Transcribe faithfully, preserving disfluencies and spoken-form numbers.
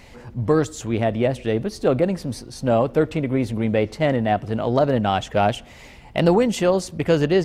bursts we had yesterday, but still getting some snow. thirteen degrees in Green Bay, ten in Appleton, eleven in Oshkosh. And the wind chills, because it is